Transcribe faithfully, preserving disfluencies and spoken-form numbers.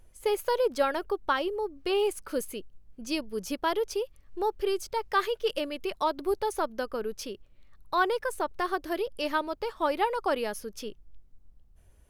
ଶେଷରେ ଜଣକୁ ପାଇ ମୁଁ ବେଶ୍ ଖୁସି, ଯିଏ ବୁଝିପାରୁଛି ମୋ ଫ୍ରିଜ୍‌ଟା କାହିଁକି ଏମିତି ଅଦ୍ଭୁତ ଶବ୍ଦ କରୁଛି। ଅନେକ ସପ୍ତାହ ଧରି ଏହା ମୋତେ ହଇରାଣ କରିଆସୁଛି!